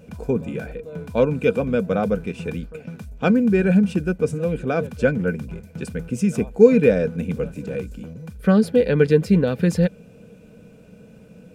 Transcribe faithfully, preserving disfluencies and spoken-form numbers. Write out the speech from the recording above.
खो दिया है और उनके गम में बराबर के शरीक हैं। हम इन बेरहम शिद्दत पसंदों के खिलाफ जंग लड़ेंगे जिसमें किसी से कोई रियायत नहीं बरती जाएगी। फ्रांस में इमरजेंसी नाफिज है